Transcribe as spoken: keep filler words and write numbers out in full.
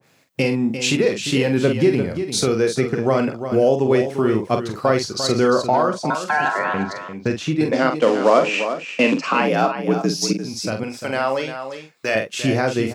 And, and she did. She, she ended up she getting ended him so that so they could run, run all the way through up to Crisis. So there so are some things that she didn't have to rush and tie up with the season seven finale, that she has a